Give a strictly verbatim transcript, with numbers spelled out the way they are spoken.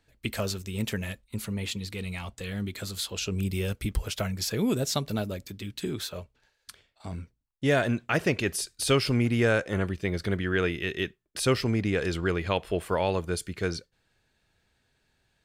because of the internet, information is getting out there, and because of social media, people are starting to say, "Ooh, that's something I'd like to do too." So, um, yeah, and I think it's social media and everything is going to be really it, it. Social media is really helpful for all of this because